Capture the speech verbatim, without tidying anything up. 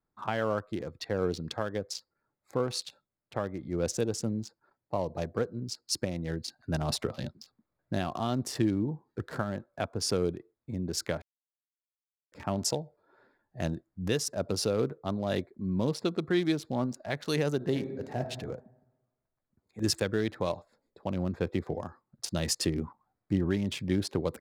hierarchy of terrorism targets. First, target U S citizens, followed by Britons, Spaniards, and then Australians. Now, on to the current episode in discussion, Council. And this episode, unlike most of the previous ones, actually has a date attached to it. It is February twelfth, twenty-one fifty-four. It's nice to be reintroduced to what the